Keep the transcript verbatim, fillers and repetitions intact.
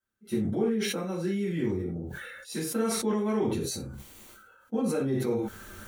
Тем более, что она заявила ему: «Сестра скоро воротится». Он заметил